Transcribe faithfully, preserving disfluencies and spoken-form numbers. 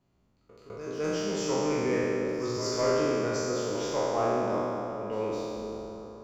But the tension was strongly there, was discouraging investors from stockpiling dollars.